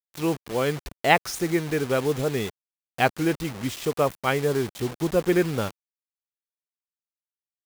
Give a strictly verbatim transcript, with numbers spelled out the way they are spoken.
Point এক সেকেন্ডের ব্যবধানে অ্যাথলেটিক বিশ্বকাপ ফাইনালের যোগ্যতা পেলেন না?